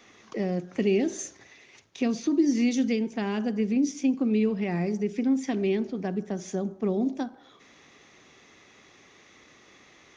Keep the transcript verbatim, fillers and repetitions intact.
uh, três, que é o subsídio de entrada de vinte e cinco mil reais de financiamento da habitação pronta